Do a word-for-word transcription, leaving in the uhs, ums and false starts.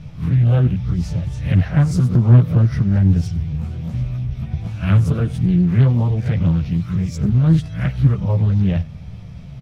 Preloaded presets enhances the workflow tremendously. Antelope's new real model technology creates the most accurate modeling yet.